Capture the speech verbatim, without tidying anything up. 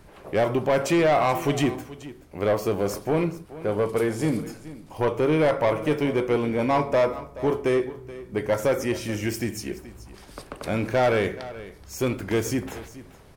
Iar după aceea a fugit. Vreau să vă spun că vă prezint hotărârea parchetului de pe lângă Înalta Curte de Casație și Justiție, în care sunt găsit